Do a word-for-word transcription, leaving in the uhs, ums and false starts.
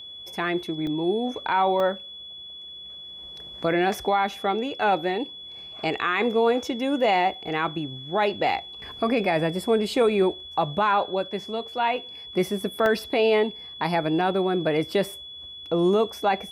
It's time to remove our butternut squash from the oven, and I'm going to do that, and I'll be right back. Okay guys, I just wanted to show you about what this looks like. This is the first pan. I have another one, but it just looks like it's